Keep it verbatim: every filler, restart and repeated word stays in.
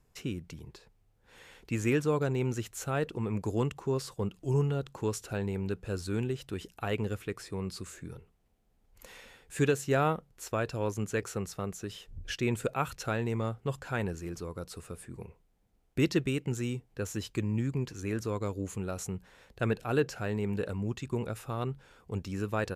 Tee dient. Die Seelsorger nehmen sich Zeit, um im Grundkurs rund hundert Kursteilnehmende persönlich durch Eigenreflexionen zu führen. Für das Jahr zweitausendsechsundzwanzig stehen für acht Teilnehmer noch keine Seelsorger zur Verfügung. Bitte beten Sie, dass sich genügend Seelsorger rufen lassen, damit alle Teilnehmende Ermutigung erfahren und diese weiter